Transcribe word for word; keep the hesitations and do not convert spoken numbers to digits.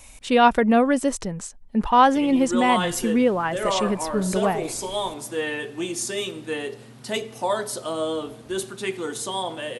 She offered no resistance, and pausing in his madness, he realized that she had swooned away. There are several songs that we sing that take parts of this particular psalm.